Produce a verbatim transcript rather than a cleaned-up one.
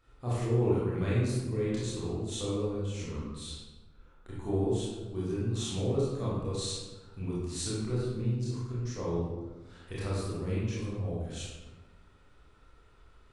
After all, it remains the greatest of all solo instruments, because within the smallest compass and with the simplest means of control, it has the range of an orchestra.